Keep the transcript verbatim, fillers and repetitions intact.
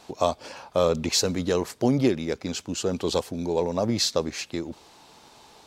A když jsem viděl v pondělí, jakým způsobem to zafungovalo na výstavišti,